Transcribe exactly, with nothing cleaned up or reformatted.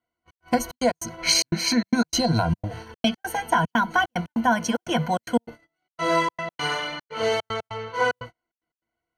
S B S 时事热线栏目，每周三早上八点半到九点播出。